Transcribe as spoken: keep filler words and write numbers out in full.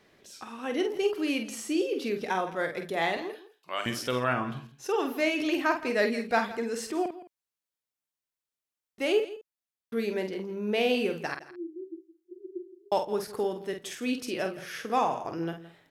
Oh, I didn't think we'd see Duke Albert again. Well, he's still around. Sort of vaguely happy that he's back in the store. They agreement in May of that, what was called the Treaty of Schwan,